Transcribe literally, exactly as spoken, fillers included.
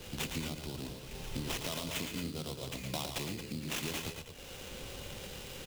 Definatory. Jest tarantu ingerować bardziej niż jeszcze